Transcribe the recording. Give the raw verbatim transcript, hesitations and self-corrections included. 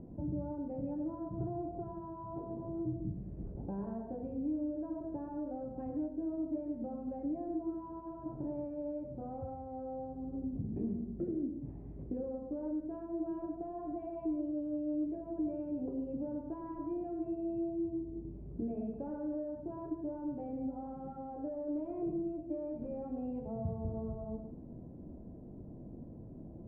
Veníamos frescos, passa di giù la tavola, fai lo zoom del bon, veníamos frescos. Lo quanto guarda bene, lo neni vuol pas dirmi, mais quand le soir soir vendra, lo neni se dormirà.